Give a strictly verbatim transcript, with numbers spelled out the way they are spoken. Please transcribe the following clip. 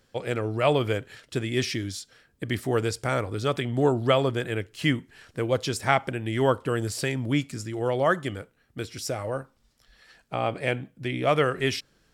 and irrelevant to the issues before this panel. There's nothing more relevant and acute than what just happened in New York during the same week as the oral argument, Mister Sauer. Um, and the other issue